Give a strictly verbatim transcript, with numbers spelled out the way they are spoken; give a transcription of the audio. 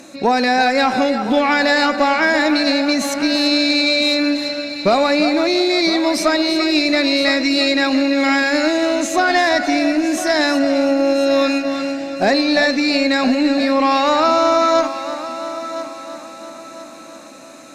ولا يحض على طعام المسكين فويل للمصلين الذين هم عن صلاتهم ساهون الذين هم يراءون